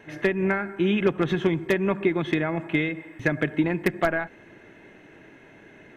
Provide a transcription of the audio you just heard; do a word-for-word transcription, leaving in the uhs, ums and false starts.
externa y los procesos internos que consideramos que sean pertinentes para